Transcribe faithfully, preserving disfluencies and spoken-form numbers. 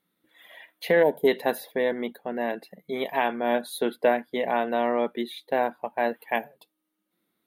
چرا که تصویر می‌کند این عمل سوزدهی الان را بیشتر خواهد کرد.